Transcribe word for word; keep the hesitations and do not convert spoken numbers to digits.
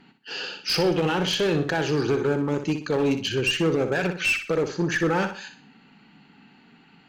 Sol donar-se en casos de gramaticalització de verbs per a funcionar